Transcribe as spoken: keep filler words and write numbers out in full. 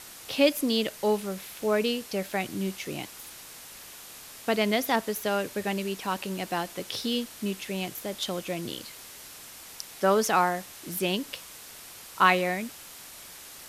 Kids need over forty different nutrients. But in this episode, we're going to be talking about the key nutrients that children need. Those are zinc, iron,